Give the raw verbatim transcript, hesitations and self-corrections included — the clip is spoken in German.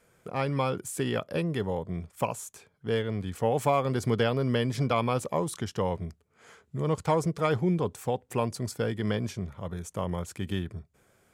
einmal sehr eng geworden. Fast wären die Vorfahren des modernen Menschen damals ausgestorben. Nur noch eintausenddreihundert fortpflanzungsfähige Menschen habe es damals gegeben.